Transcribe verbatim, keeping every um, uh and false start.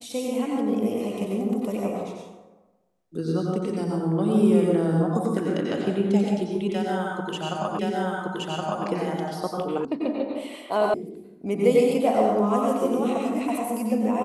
شايل هم ان هيكلموك بطريقه وحشه. بالظبط كده. انا والله الموقف ال- الاخير اللي انت حكيتيه لي ده انا كنتش اعرفه قبل كده انا كنتش اعرفه قبل كده، يعني اتبسطت والله. اه، متضايق كده او معيط لان هو حبيبي حساس جدا